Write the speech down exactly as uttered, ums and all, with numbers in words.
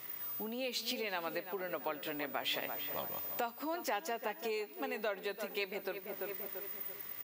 উনি এসেছিলেন আমাদের পুরনো পল্টনের বাসায়। তখন চাচা তাকে মানে দরজা থেকে ভেতর ভেতর